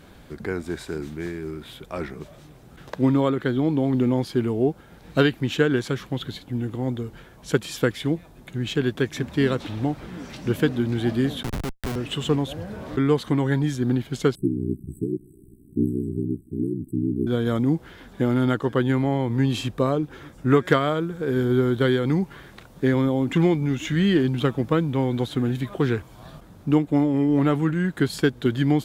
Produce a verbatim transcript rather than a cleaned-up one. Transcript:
Le quinze S L B à Jeux. On aura l'occasion donc de lancer l'Euro avec Michel, et ça je pense que c'est une grande satisfaction que Michel ait accepté rapidement le fait de nous aider sur, euh, sur ce lancement. Lorsqu'on organise des manifestations derrière nous, et on a un accompagnement municipal, local euh, derrière nous, et on, on, tout le monde nous suit et nous accompagne dans, dans ce magnifique projet. Donc on, on a voulu que cette dimension